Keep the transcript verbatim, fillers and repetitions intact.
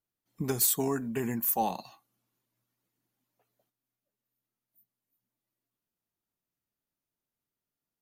The sword didn't fall.